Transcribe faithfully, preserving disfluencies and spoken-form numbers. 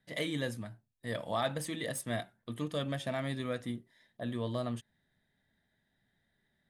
مش اي لازمه هي، وقعد بس يقول لي اسماء. قلت له طيب ماشي، انا اعمل ايه دلوقتي؟ قال لي والله انا مش